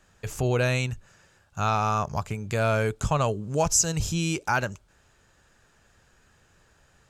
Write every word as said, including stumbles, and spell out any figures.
fourteen. Um, I can go Connor Watson here, Adam